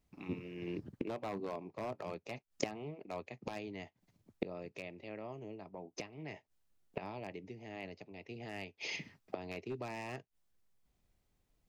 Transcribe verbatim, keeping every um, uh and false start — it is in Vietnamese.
Ừm, nó bao gồm có đồi cát trắng, đồi cát bay nè, rồi kèm theo đó nữa là bầu trắng nè. Đó là điểm thứ hai là trong ngày thứ hai. Và ngày thứ ba á